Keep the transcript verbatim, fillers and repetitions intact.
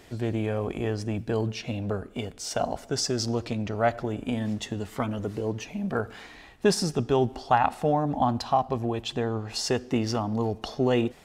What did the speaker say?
video is the build chamber itself. This is looking directly into the front of the build chamber. This is the build platform on top of which there sit these um, little plates.